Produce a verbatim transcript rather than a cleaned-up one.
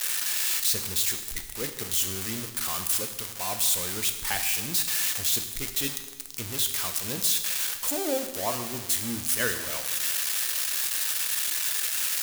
said Mister Pickwick, observing the conflict of Bob Sawyer's passions as depicted in his countenance. Cold water will do very well.